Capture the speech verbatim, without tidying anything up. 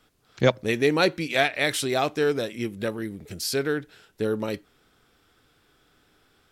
Yep. They they might be a- actually out there that you've never even considered. There might